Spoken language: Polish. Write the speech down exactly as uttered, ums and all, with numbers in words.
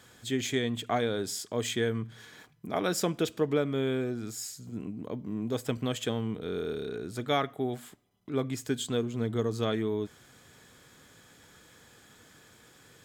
dziesięć, iOS osiem, no ale są też problemy z dostępnością zegarków, logistyczne różnego rodzaju.